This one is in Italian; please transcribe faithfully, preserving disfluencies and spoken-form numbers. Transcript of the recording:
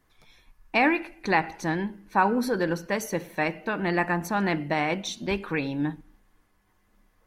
Eric Clapton fa uso dello stesso effetto nella canzone "Badge" dei Cream.